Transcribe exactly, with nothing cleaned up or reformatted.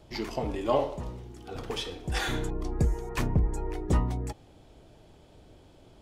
Je prends de l'élan. À la prochaine.